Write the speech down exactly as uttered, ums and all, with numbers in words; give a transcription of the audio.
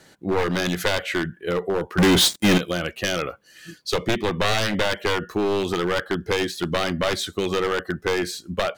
were manufactured or produced in Atlantic Canada. So people are buying backyard pools at a record pace. They're buying bicycles at a record pace. But